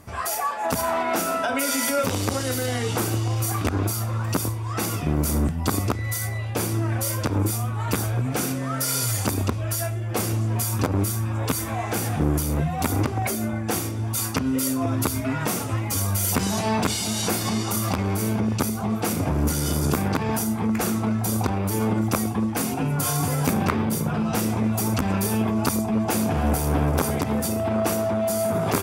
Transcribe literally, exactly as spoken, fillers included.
That means you do it before you're married.